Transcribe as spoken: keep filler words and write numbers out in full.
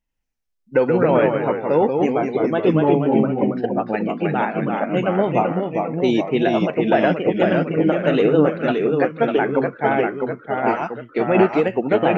Đúng rồi, học tốt nhưng mà, kiểu, mấy cái môn mà mình không thích hoặc là những cái bài mà mình cảm thấy nó vớ vẩn thì thì lỡ mà trúng bài đó thì OK, mình cũng nộp tài liệu thôi, nộp bằng cách rất là công khai. Đó, kiểu, mấy đứa kia nó cũng rất là